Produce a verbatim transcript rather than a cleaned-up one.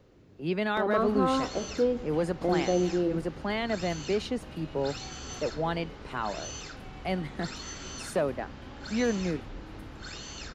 Even our revolution, it was a plan. It was a plan of ambitious people that wanted power. And so dumb. You're new.